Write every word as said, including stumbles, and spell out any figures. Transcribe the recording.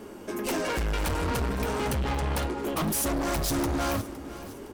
I'm so much in love.